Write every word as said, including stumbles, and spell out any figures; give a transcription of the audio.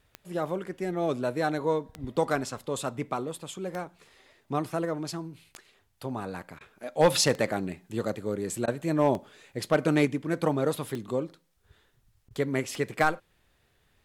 Διαβόλου και τι εννοώ. Δηλαδή, αν εγώ μου το έκανες αυτό ως αντίπαλος, θα σου έλεγα, μάλλον θα έλεγα από μέσα μου, το μαλάκα. Ε, offset έκανε δύο κατηγορίες. Δηλαδή, τι εννοώ. Έχεις πάρει τον έι ντι που είναι τρομερό στο field goal και με σχετικά